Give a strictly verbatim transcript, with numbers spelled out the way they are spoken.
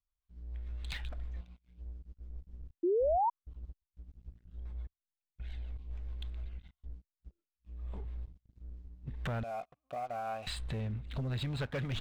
Para, para este, como decimos acá en